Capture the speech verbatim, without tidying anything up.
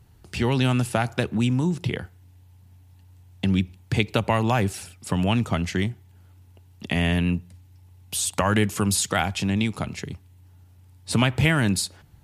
purely on the fact that we moved here. And we picked up our life from one country and started from scratch in a new country. So my parents